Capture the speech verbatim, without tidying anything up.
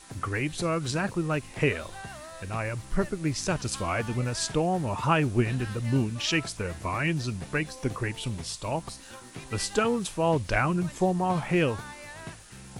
Grapes are exactly like hail, and I am perfectly satisfied that when a storm or high wind and the moon shakes their vines and breaks the grapes from the stalks, the stones fall down and form our hail.